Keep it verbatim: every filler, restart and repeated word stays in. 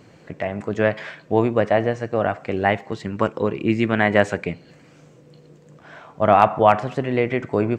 कि टाइम को जो है वो भी बचाया जा सके और आपके लाइफ को सिंपल और ईजी बनाया जा सके। और आप व्हाट्सएप से रिलेटेड कोई भी